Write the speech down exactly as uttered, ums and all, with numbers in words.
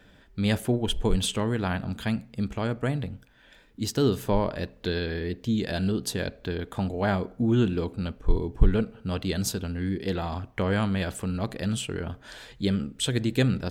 mere fokus på en storyline omkring employer branding, i stedet for at øh, de er nødt til at øh, konkurrere udelukkende på, på løn, når de ansætter nye, eller døjer med at få nok ansøgere, jamen så kan de gennem deres